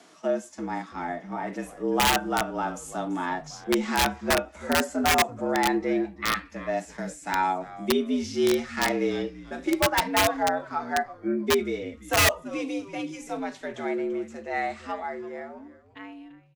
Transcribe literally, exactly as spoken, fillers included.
close to my heart, who I just love, love, love so much. We have the personal branding activist herself, B B G Hailey. The people that know her call her B B. So, B B, thank you so much for joining me today. How are you? I am